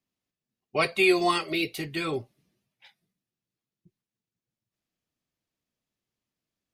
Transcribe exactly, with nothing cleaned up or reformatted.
What do you want me to do?